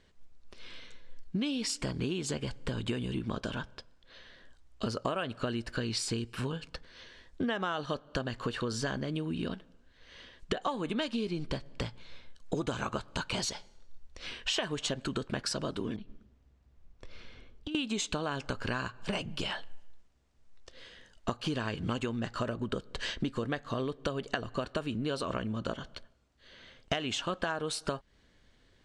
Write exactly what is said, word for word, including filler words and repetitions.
Nézte, nézegette a gyönyörű madarat. Az aranykalitka is szép volt, nem állhatta meg, hogy hozzá ne nyúljon, de ahogy megérintette, odaragadt a keze. Sehogy sem tudott megszabadulni. Így is találtak rá reggel. A király nagyon megharagudott, mikor meghallotta, hogy el akarta vinni az aranymadarat. El is határozta,